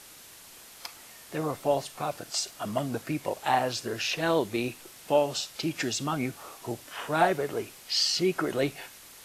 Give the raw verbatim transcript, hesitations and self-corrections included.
There are false prophets among the people, as there shall be false teachers among you, who privately, secretly